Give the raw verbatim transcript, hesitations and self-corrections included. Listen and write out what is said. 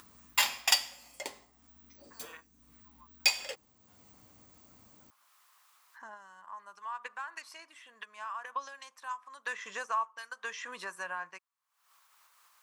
Ha, anladım abi. Ben de şey düşündüm ya, arabaların etrafını döşeceğiz, altlarını döşümeyeceğiz herhalde.